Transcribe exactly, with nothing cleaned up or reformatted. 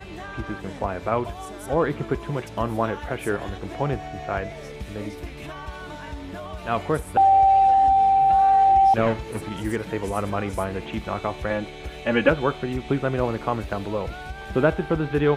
pieces can fly about, or it can put too much unwanted pressure on the components inside, and then you... Now of course, no, if you, you're going to save a lot of money buying the cheap knockoff brands, and if it does work for you, please let me know in the comments down below. So that's it for this video.